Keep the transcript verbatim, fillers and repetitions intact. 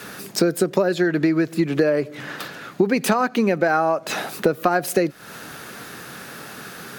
So it's a pleasure to be with you today. We'll be talking about the five-stage